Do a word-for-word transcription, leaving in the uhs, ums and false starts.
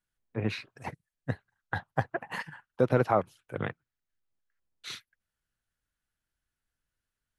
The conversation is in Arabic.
ماشي. ده تالت حرف، تمام.